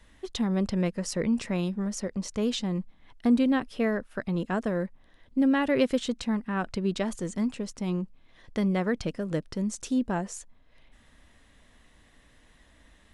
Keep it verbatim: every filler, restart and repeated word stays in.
determined to make a certain train from a certain station and do not care for any other, no matter if it should turn out to be just as interesting, then never take a Lipton's tea bus.